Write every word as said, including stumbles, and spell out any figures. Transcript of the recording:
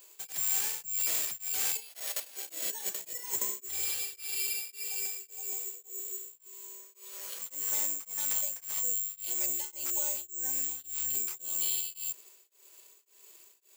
Everybody works on me.